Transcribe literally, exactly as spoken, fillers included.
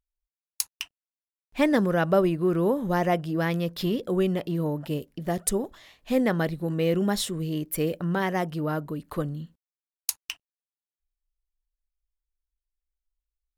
Hena muramba wiguru wa rangi wa nyeki wina ihonge ithatu. Hena marigu meru macuhite ma rangi wa ngoikoni.